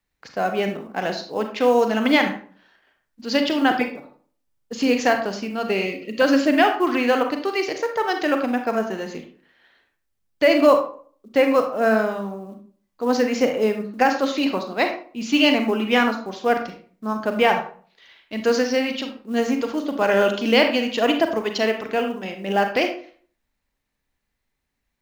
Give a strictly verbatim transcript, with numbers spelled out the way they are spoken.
Que estaba viendo a las ocho de la mañana. Entonces he hecho una pe- Sí, exacto, así, ¿no? De... Entonces se me ha ocurrido lo que tú dices, exactamente lo que me acabas de decir. Tengo, tengo, ah, ¿cómo se dice? Eh, gastos fijos, ¿no ve? Y siguen en bolivianos, por suerte, no han cambiado. Entonces he dicho, necesito justo para el alquiler y he dicho, ahorita aprovecharé porque algo me, me late.